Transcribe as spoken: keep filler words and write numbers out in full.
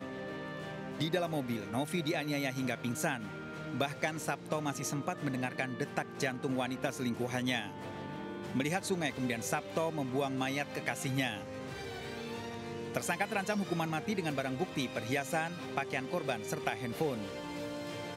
Di dalam mobil, Novi dianiaya hingga pingsan. Bahkan Sabto masih sempat mendengarkan detak jantung wanita selingkuhannya. Melihat sungai, kemudian Sabto membuang mayat kekasihnya. Tersangka terancam hukuman mati dengan barang bukti, perhiasan, pakaian korban, serta handphone.